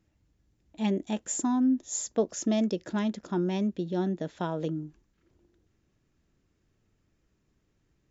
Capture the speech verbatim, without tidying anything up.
an Exxon spokesman declined to comment beyond the filing.